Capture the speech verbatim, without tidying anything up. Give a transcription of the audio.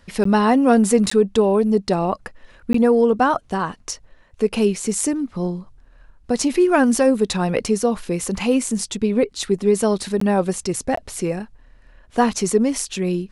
If a man runs into a door in the dark, we know all about that. The case is simple. But if he runs overtime at his office and hastens to be rich with the result of a nervous dyspepsia, that is a mystery.